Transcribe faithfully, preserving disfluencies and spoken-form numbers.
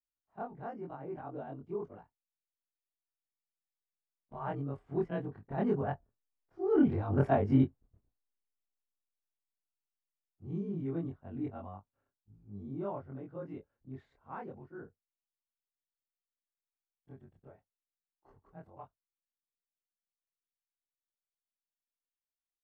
还不赶紧把 A W M 丢出来？把你们扶起来就赶紧滚！这两个菜鸡，你以为你很厉害吗？你要是没科技，你啥也不是。对对对对，快快走吧。